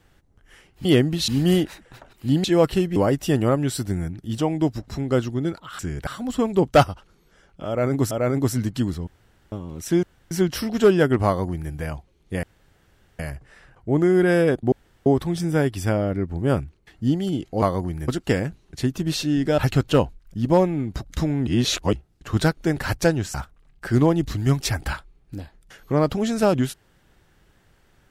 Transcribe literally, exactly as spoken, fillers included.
이 엠비씨 이미 이미씨와 케이비씨, 와이티엔, 연합뉴스 등은 이 정도 부품 가지고는 아무 소용도 없다라는 것, 라는 것을 느끼고서 어, 슬슬 출구 전략을 봐가고 있는데요. 예, 예. 오늘의 뭐, 뭐 통신사의 기사를 보면 이미 나가고 있는 어저께 제이티비씨가 밝혔죠. 이번 북풍 예시 거의 조작된 가짜 뉴스다. 근원이 분명치 않다. 네. 그러나 통신사 뉴스